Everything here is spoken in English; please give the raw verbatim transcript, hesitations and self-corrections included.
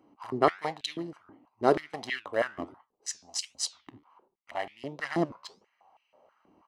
I'm not going to do either, not even to your grandmother, said Mister Inspector, but I mean to have it.